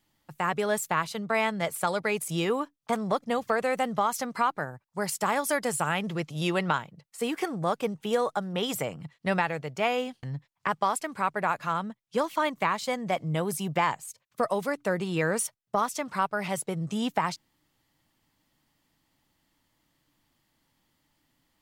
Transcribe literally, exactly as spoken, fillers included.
A fabulous fashion brand that celebrates you? Then look no further than Boston Proper, where styles are designed with you in mind, so you can look and feel amazing, no matter the day. At boston proper dot com, you'll find fashion that knows you best. For over thirty years, Boston Proper has been the fashion...